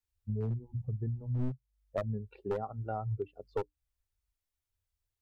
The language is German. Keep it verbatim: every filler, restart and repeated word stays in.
Ammoniumverbindungen werden in Kläranlagen durch Adsorption